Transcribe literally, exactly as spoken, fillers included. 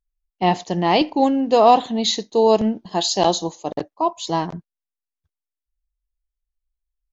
Efternei koenen de organisatoaren har sels wol foar de kop slaan.